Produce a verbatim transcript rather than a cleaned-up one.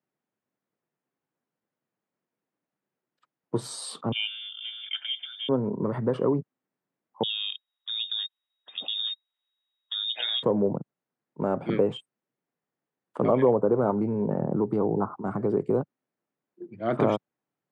بص انا ما بحبهاش قوي عموما، ما مم. بحبهاش. فالنهارده هما تقريبا عاملين آه، لوبيا ولحمه حاجه زي كده. يعني انت مش